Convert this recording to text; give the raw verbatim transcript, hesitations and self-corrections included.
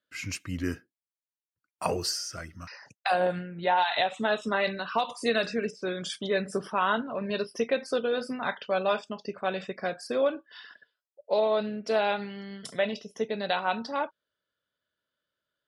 Spiele aus, sag ich mal? Ähm, ja, erstmal ist mein Hauptziel natürlich, zu den Spielen zu fahren und mir das Ticket zu lösen. Aktuell läuft noch die Qualifikation. Und ähm, wenn ich das Ticket in der Hand habe,